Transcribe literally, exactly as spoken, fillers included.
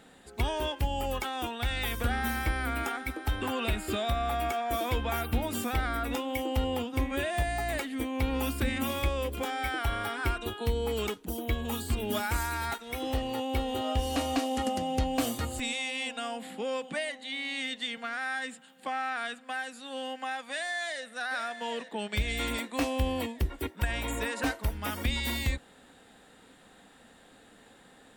Como não lembrar do lençol bagunçado, do beijo sem roupa, do corpo suado? Se não for pedir demais, faz mais uma vez amor comigo, nem seja como amigo.